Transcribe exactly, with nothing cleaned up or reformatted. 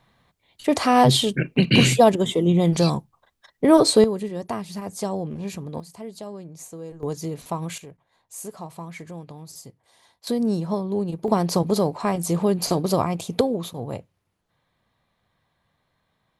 就是他是你不需要这个学历认证，然后所以我就觉得大师他教我们是什么东西，他是教给你思维逻辑方式、思考方式这种东西，所以你以后的路你不管走不走会计或者走不走 I T 都无所谓。